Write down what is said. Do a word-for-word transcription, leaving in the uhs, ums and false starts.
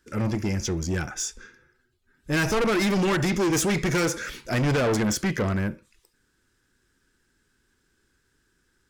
I don't think the answer was yes. And I thought about it even more deeply this week because I knew that I was going to speak on it.